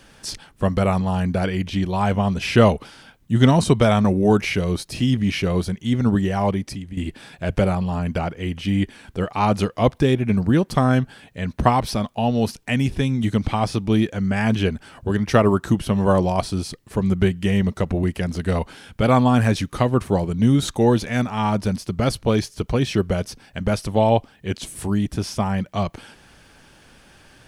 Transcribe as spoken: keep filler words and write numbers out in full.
from bet online dot a g live on the show. You can also bet on award shows, T V shows, and even reality T V at bet online dot a g. Their odds are updated in real time and props on almost anything you can possibly imagine. We're going to try to recoup some of our losses from the big game a couple weekends ago. BetOnline has you covered for all the news, scores, and odds, and it's the best place to place your bets. And best of all, it's free to sign up.